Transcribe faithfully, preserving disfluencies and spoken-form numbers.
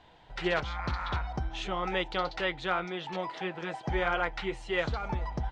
Vierge. Je suis un mec intègre, jamais je manquerai de respect à la caissière. Jamais.